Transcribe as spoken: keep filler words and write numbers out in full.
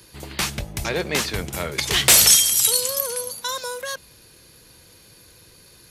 I don't mean to impose.